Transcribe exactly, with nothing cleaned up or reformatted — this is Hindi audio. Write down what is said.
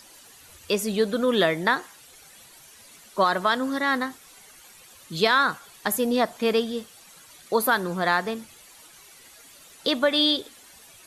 इस युद्ध नूं लड़ना, कौरवां नूं हराना, या असीं निहत्थे रहीए, वो सानूं हरा देण। ये बड़ी